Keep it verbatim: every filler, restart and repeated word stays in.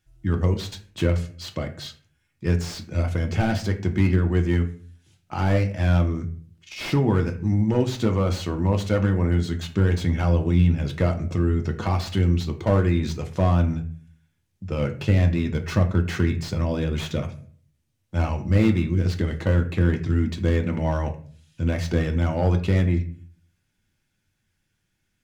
your host, Jeff Spikes. It's uh, fantastic to be here with you. I am sure that most of us, or most everyone who's experiencing Halloween, has gotten through the costumes, the parties, the fun, the candy, the trunk or treats, and all the other stuff. Now, maybe that's going to carry through today and tomorrow, the next day, and now all the candy